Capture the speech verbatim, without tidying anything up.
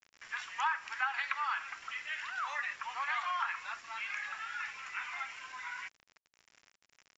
Just run without hanging on. Jordan, don't hang on. That's what I'm doing.